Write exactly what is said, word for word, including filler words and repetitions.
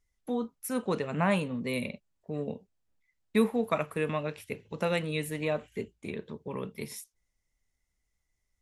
方通行ではないので、こう、両方から車が来て、お互いに譲り合ってっていうところでし